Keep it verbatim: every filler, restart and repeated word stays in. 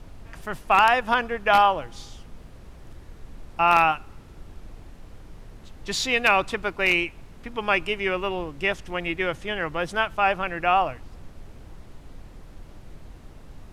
for five hundred dollars. Uh, just so you know, typically people might give you a little gift when you do a funeral, but it's not five hundred dollars.